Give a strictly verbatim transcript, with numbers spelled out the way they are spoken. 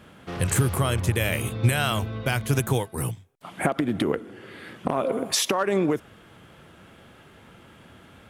and True Crime Today. Now, back to the courtroom. I'm happy to do it. Uh, starting with